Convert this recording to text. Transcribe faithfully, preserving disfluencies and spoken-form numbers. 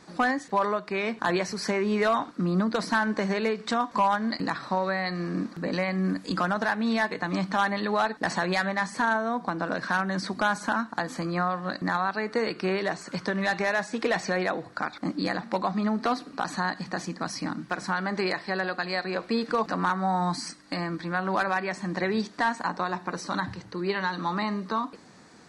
Juez por lo que había sucedido minutos antes del hecho con la joven Belén y con otra amiga que también estaba en el lugar. Las había amenazado cuando lo dejaron en su casa al señor Navarrete de que las, esto no iba a quedar así, que las iba a ir a buscar. Y a los pocos minutos pasa esta situación. Personalmente viajé a la localidad de Río Pico, tomamos en primer lugar varias entrevistas a todas las personas que estuvieron al momento.